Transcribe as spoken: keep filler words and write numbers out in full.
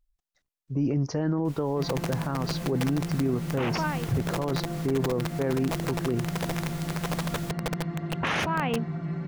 The internal doors of the house would need to be replaced Five. because they were very ugly. Five.